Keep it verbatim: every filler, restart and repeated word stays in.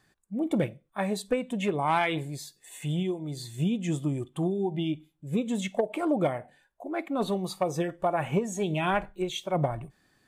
Muito bem, a respeito de lives, filmes, vídeos do YouTube, vídeos de qualquer lugar, como é que nós vamos fazer para resenhar este trabalho?